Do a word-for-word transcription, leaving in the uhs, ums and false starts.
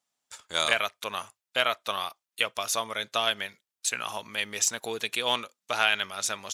Joo. verrattuna, verrattuna jopa Summer in Timein synähommiin, missä ne kuitenkin on vähän enemmän semmoista